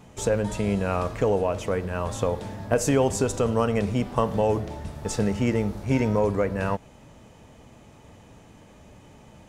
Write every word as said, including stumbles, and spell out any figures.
seventeen uh, kilowatts right now. So that's the old system running in heat pump mode. It's in the heating, heating mode right now.